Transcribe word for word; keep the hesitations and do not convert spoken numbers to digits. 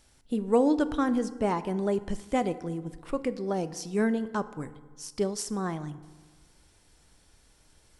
He rolled upon his back and lay pathetically with crooked legs yearning upward, still smiling.